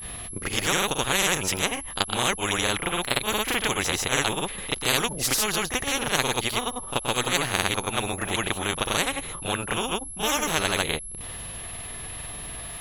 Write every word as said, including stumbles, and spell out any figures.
ভিডিঅ'ৰ কথাৰে আহিছে আমাৰ পৰিয়ালটোক একত্ৰিত কৰিছে আৰু তেওঁলোক বিশ্বৰ য'তে নাথাকক কিয় সকলোৰে হাঁহি মুখবোৰ দেখিবলৈ পালে মনটো বৰ ভাল লাগে।